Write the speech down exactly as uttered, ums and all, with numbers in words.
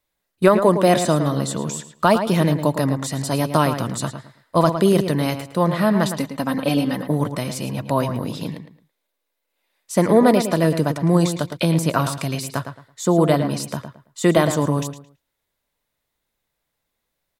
Jonkun persoonallisuus, kaikki hänen kokemuksensa ja taitonsa ovat piirtyneet tuon hämmästyttävän elimen uurteisiin ja poimuihin. Sen uumenista löytyvät muistot ensiaskelista, suudelmista, sydänsuruista,